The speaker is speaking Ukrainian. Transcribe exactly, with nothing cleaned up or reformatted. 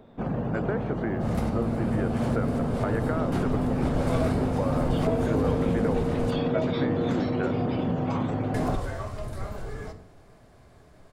Не те, що ти завжди б'єш в центр, а яка в тебе сила біля оку. А ти